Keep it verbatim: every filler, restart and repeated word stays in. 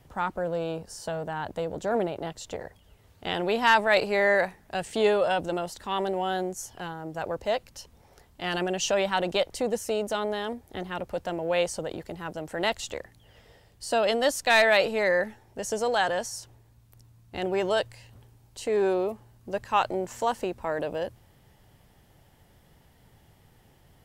properly so that they will germinate next year. And we have right here a few of the most common ones um, that were picked. And I'm going to show you how to get to the seeds on them and how to put them away so that you can have them for next year. So in this guy right here, this is a lettuce, and we look to the cotton fluffy part of it.